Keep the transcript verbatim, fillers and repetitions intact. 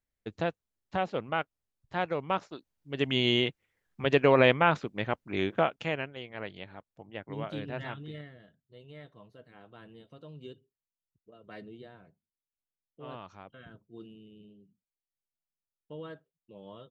ถ้าถ้าส่วนมากถ้าโดนมากสุดมันจะมีมันจะโดนอะไรมากสุดไหมครับหรือก็แค่นั้นเองอะไรอย่างเงี้ยครับผมอยากจรู้ว่าเออริงๆถ้าทำผิดแล้วเนี่ยในแง่ของสถาบันเนี่ยเขาต้องยึดว่าใบอนุญาตเพอ๋อราะว่าครับถ้าคุณเพราะว่าหมอ